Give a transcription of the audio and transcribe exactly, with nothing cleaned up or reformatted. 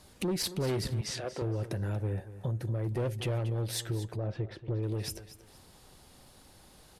Please place Misato Watanabe onto my Def Jam Old School Classics playlist.